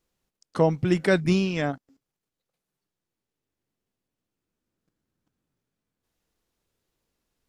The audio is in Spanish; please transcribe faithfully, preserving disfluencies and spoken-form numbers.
Complicadinha.